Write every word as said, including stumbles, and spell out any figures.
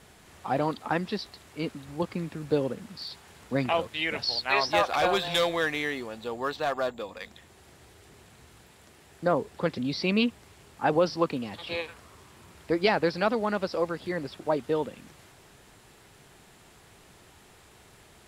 I don't. I'm just it, looking through buildings. Rainbow. Oh, beautiful! Yes, now I'm yes I was nowhere near you, Enzo. Where's that red building? No, Quentin, you see me? I was looking at you. There, yeah, there's another one of us over here in this white building.